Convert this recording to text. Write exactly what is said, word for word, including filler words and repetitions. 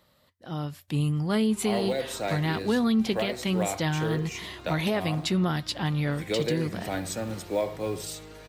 of being lazy or not willing to get things done or having too much on your to-do list. You can find sermons, blog posts,